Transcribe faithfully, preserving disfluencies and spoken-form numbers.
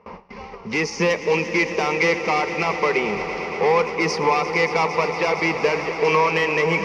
जिससे उनकी टांगें काटना पड़ी और इस वाक़े का पर्चा भी दर्ज उन्होंने नहीं